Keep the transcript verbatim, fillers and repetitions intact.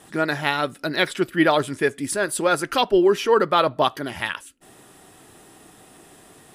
going to have an extra three dollars and fifty cents. So as a couple, we're short about a buck and a half.